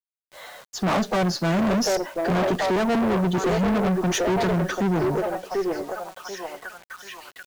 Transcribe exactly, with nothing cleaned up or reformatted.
Zum Ausbau des Weines gehört die Klärung über die Verhinderung von späteren Trübungen.